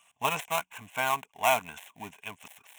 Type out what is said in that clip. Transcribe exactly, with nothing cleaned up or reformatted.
Let us not confound loudness with emphasis.